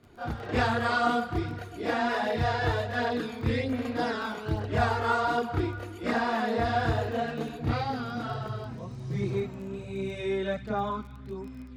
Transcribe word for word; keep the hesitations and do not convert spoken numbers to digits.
يا ربي يا يا قلبي يا ربي يا يا قلبي ربي إني لك عدت